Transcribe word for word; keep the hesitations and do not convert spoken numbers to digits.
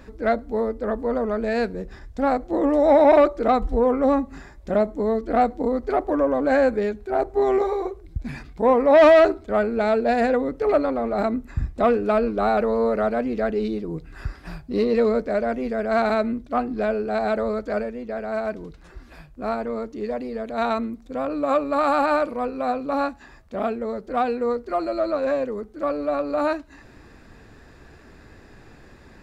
Trapo, trapolo lo leve, trapolo, trapolo, trapo, trapo, trapolo lo leve, trapolo, trapolo, tralalero, tralalalam, tralalaro, rararirariru, iro, tarariraram, tralalaro, tararirararu, laro, tirariraram, tralala, tralala, trallo, trallo, tralalero, tralala.